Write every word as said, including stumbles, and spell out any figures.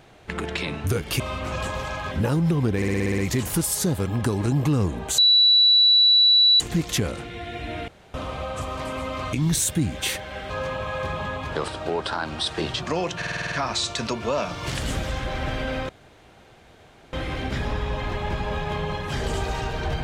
Good King. The King. Now nominated for seven Golden Globes. Picture. In speech. Your wartime speech. Broadcast to the world.